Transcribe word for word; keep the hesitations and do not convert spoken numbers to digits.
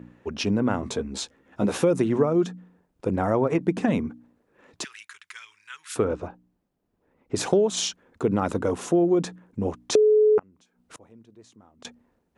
gorge in the mountains, and the further he rode, the narrower it became, till he could go no further. His horse could neither go forward nor turn for him to dismount,